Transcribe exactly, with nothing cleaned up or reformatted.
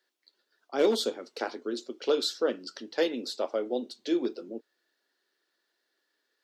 I also have categories for close friends containing stuff I want to do with them.